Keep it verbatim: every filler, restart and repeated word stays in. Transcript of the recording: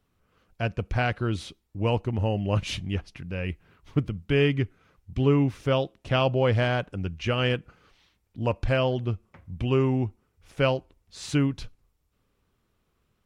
at the Packers welcome home luncheon yesterday with the big blue felt cowboy hat and the giant lapelled blue felt suit.